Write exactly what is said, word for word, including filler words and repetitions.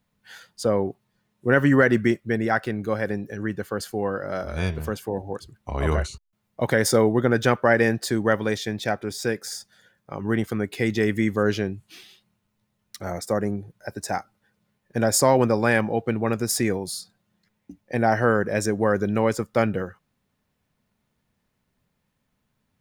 So whenever you're ready, Benny, I can go ahead and, and read the first four, uh, hey, the first four horsemen. All okay. yours. Okay, so we're going to jump right into Revelation chapter six, um, reading from the K J V version, uh, starting at the top. And I saw when the Lamb opened one of the seals, and I heard, as it were, the noise of thunder.